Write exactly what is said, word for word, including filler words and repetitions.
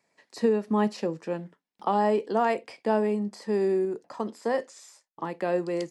Two of my children. I like going to concerts. I go with